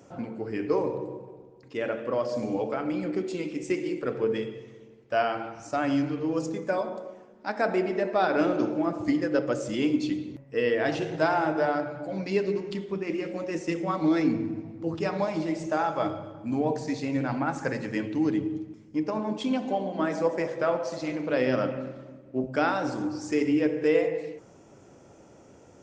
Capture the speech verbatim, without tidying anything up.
no corredor, que era próximo ao caminho que eu tinha que seguir para poder estar saindo do hospital, acabei me deparando com a filha da paciente é, agitada, com medo do que poderia acontecer com a mãe, porque a mãe já estava no oxigênio na máscara de Venturi, então não tinha como mais ofertar oxigênio para ela. O caso seria até